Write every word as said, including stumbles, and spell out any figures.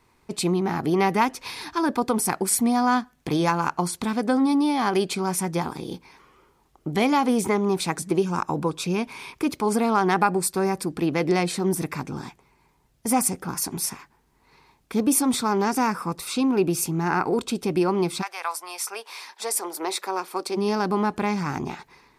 či mi má vynadať, ale potom sa usmiala, prijala ospravedlnenie a líčila sa ďalej. Veľa významne však zdvihla obočie, keď pozrela na babu stojacu pri vedľajšom zrkadle. Zasekla som sa. Keby som šla na záchod, všimli by si ma a určite by o mne všade rozniesli, že som zmeškala fotenie, lebo ma preháňa.